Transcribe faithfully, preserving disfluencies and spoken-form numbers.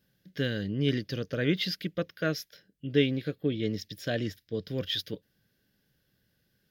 Это не литературоведческий подкаст, да и никакой я не специалист по творчеству